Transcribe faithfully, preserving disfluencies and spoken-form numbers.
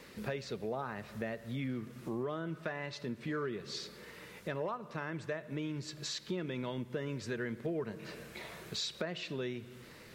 pace of life that you run fast and furious. And a lot of times that means skimming on things that are important, especially